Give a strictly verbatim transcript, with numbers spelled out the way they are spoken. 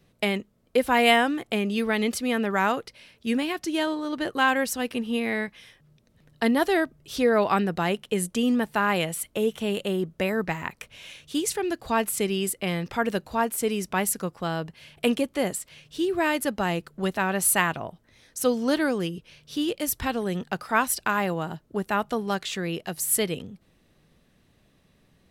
And if I am and you run into me on the route, you may have to yell a little bit louder so I can hear. Another hero on the bike is Dean Mathias, a k a. Bareback. He's from the Quad Cities and part of the Quad Cities Bicycle Club. And get this, he rides a bike without a saddle. So literally, he is pedaling across Iowa without the luxury of sitting.